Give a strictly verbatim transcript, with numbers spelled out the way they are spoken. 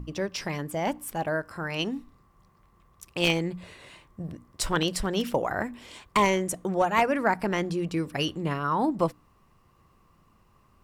major transits that are occurring in twenty twenty-four. And what I would recommend you do right now before